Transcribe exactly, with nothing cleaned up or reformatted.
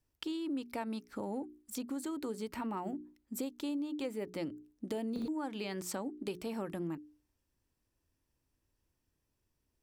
कि मिकामीखौ जिगुजौ द'जिथामआव जे केनि गेजेरजों द निउ अरलियन्सआव दैथायहरदोंमोन।